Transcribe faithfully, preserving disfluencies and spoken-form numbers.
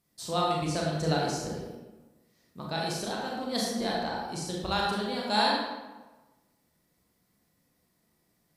suami bisa mencela istri, maka istri akan punya senjata. Istri pelacur ini akan